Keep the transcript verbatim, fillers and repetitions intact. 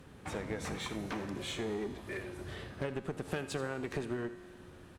So I guess I shouldn't be in the shade. I had to put the fence around it because we were